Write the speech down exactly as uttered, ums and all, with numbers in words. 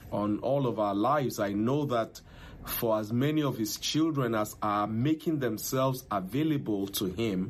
on all of our lives. I know that for as many of his children as are making themselves available to him,